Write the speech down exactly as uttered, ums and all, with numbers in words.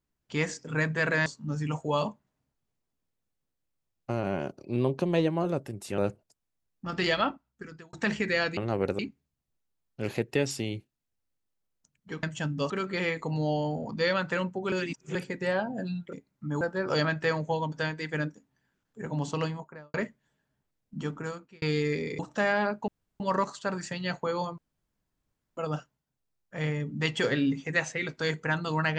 que es Red Dead Redemption. No sé si lo he jugado. Ah, nunca me ha llamado la atención, ¿No te llama? ¿Pero te gusta el G T A a ti? la verdad. ¿Sí? El G T A sí. Yo Redemption dos creo que como debe mantener un poco lo del inicio del G T A, el- me gusta. Obviamente es un juego completamente diferente, pero como son los mismos creadores, yo creo que me gusta cómo cómo Rockstar diseña juegos, en verdad. Eh, de hecho, el G T A seis lo estoy esperando con una